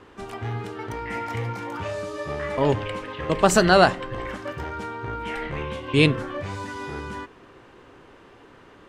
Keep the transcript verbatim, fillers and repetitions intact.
Oh, no pasa nada. Bien.